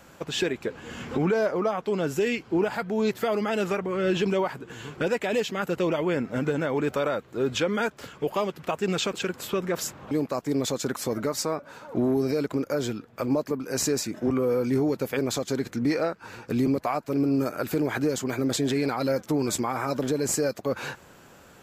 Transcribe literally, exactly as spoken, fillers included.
الشركه ولا ولا عطونا زي ولا حبوا يتفاعلوا معنا ضرب جمله واحده. هذاك علاش معناتها تو العوان هنا والاطارات تجمعت وقامت بتعطي نشاط شركه اسواد قفصه. اليوم تعطي نشاط شركه اسواد قفصه وذلك من اجل المطلب الاساسي اللي هو تفعيل نشاط شركه البيئه اللي متعطل من ألفين وأحد عشر ونحن ماشيين جايين على تونس مع هذا الجلسات